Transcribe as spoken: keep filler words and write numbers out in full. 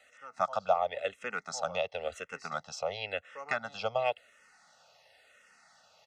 فقبل عام ألف وتسعمائة وستة وتسعين كانت جماعة